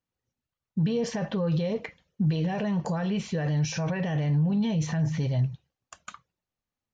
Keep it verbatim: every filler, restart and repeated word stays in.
Bi estatu horiek Bigarren Koalizioaren sorreraren muina izan ziren.